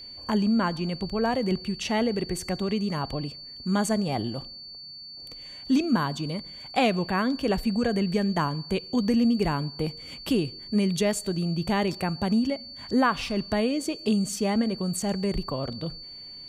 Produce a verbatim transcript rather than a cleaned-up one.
all'immagine popolare del più celebre pescatore di Napoli, Masaniello. L'immagine evoca anche la figura del viandante o dell'emigrante che, nel gesto di indicare il campanile, lascia il paese e insieme ne conserva il ricordo.